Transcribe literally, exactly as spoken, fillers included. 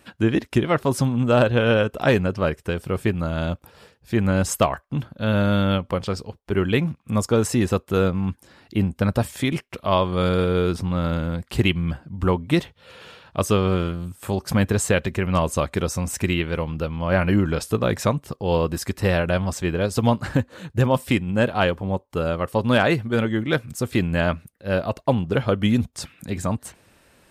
Det virker i hvert fall som det er et egnet verktøy for å finne, finne starten uh, på en slags opprulling. Nå skal det sies at um, internett er fylt av uh, sånne krimblogger. Altså folk som er interessert i kriminalsaker og som skriver om dem, og gjerne uløste da, ikke sant? Og diskuterer dem og så videre. Så man, det man finner er jo på en måte, i hvert fall når jeg begynner å google, så finner jeg uh, at andre har begynt, ikke sant?